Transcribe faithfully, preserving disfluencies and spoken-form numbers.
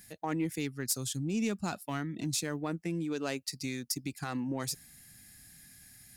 on your favorite social media platform and share one thing you would like to do to become more